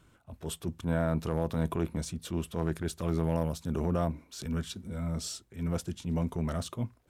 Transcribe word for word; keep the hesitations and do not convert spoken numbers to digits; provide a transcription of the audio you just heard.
A postupně trvalo to několik měsíců, z toho vykrystalizovala vlastně dohoda s, investi- s investiční bankou Merasco,